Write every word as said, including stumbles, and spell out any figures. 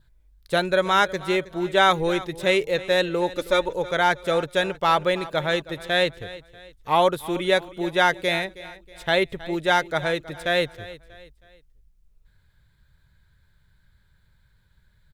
चन्द्रमाक जे पूजा होइत छै एतय लोकसब ओकरा चौरचन पाबनि कहैत छथि आओर सूर्यक पूजाकेँ छठि पूजा कहैत छथि।